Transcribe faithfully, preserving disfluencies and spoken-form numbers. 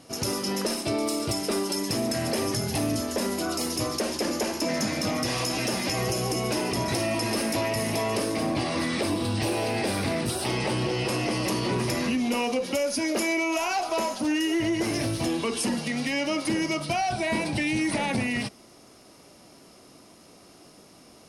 Blessings in life are free, but you can give them to the birds and bees. I need